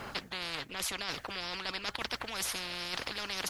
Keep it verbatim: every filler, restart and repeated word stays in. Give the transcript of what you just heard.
de nacional, como la misma corte como decir en la universidad